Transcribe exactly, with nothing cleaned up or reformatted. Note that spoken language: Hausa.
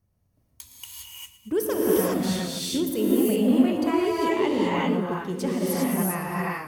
Dutsen Kutarrash dutse ne mai ɗimbin tarihi a arewa da ke jihar Zamfara.